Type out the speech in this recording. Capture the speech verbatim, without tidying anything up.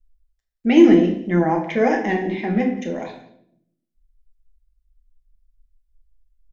Mainly Neuroptera and Hemiptera.